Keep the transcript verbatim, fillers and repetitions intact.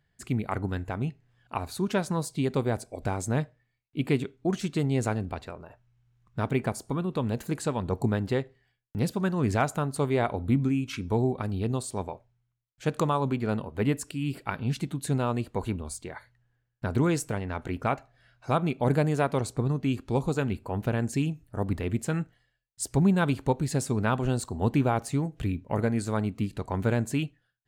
skými argumentami a v súčasnosti je to viac otázne, i keď určite nie zanedbateľné. Napríklad v spomenutom Netflixovom dokumente nespomenuli zástancovia o Biblii či Bohu ani jedno slovo. Všetko malo byť len o vedeckých a inštitucionálnych pochybnostiach. Na druhej strane napríklad hlavný organizátor spomenutých plochozemných konferencií, Robbie Davidson, spomína v ich popise svoju náboženskú motiváciu pri organizovaní týchto konferencií